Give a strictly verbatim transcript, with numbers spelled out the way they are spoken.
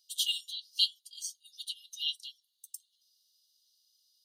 to change a fact is original drafting.